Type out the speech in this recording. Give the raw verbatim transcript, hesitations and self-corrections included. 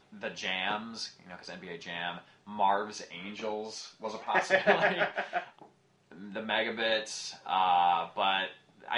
the jams, you know, because N B A Jam, Marv's Angels was a possibility. The Megabits, uh, but